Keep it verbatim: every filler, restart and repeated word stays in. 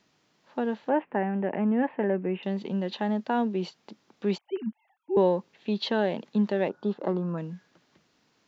for the first time the annual celebrations in the Chinatown precinct will feature an interactive element